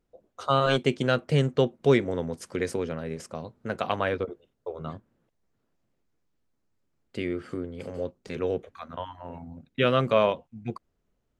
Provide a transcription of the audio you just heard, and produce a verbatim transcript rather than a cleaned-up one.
簡易的なテントっぽいものも作れそうじゃないですか。なんか雨宿りそうなっていうふうに思ってロープかな。いや、なんか僕